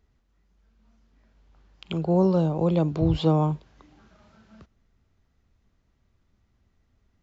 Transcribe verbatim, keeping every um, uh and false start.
голая оля бузова